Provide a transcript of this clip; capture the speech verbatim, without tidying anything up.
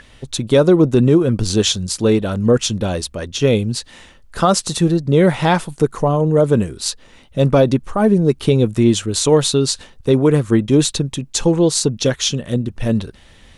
together with the new impositions laid on merchandise by James, constituted near half of the crown revenues, and by depriving the king of these resources, they would have reduced him to total subjection and dependence.